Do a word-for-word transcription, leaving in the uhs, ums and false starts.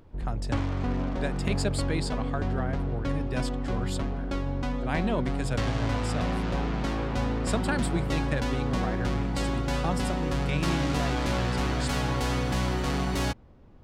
content that takes up space on a hard drive or in a desk drawer somewhere. And I know because I've been there myself. Sometimes we think that being a writer means to be constantly gaining new ideas and exploring.